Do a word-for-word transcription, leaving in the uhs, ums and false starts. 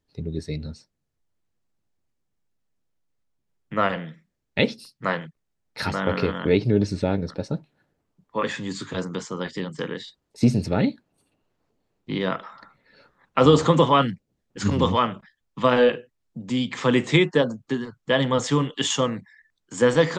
den du gesehen hast? Nein. Echt? Nein. Krass, Nein, nein, okay. nein, nein. Welchen würdest du sagen, ist besser? Boah, ich finde Jujutsu Kaisen besser, sag ich dir ganz ehrlich. Season zwei? Ja. Also es kommt drauf an. Es kommt drauf Mhm. an. Weil die Qualität der, der, der Animation ist schon sehr, sehr krass.